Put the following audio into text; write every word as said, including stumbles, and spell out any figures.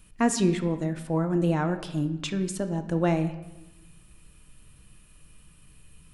As usual, therefore, when the hour came, Teresa led the way.